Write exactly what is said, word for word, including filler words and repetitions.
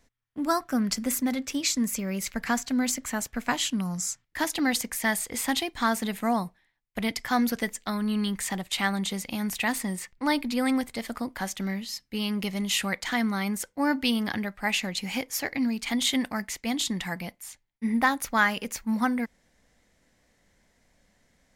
Welcome to this meditation series for customer success professionals. Customer success is such a positive role, but it comes with its own unique set of challenges and stresses, like dealing with difficult customers, being given short timelines, or being under pressure to hit certain retention or expansion targets. That's why it's wonderful.